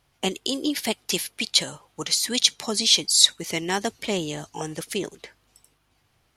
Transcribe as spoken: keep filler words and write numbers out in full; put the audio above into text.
An ineffective pitcher would switch positions with another player on the field.